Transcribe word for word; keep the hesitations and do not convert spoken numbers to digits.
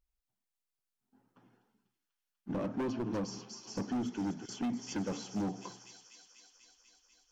The atmosphere was suffused with the sweet scent of smoke.